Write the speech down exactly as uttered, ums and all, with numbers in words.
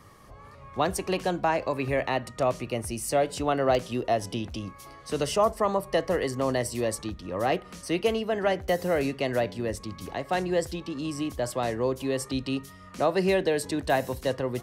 Once you click on buy, over here at the top you can see search. You want to write U S D T. So the short form of Tether is known as U S D T, alright? So you can even write Tether or you can write U S D T. I find U S D T easy, that's why I wrote U S D T. Now over here there's two type of Tether which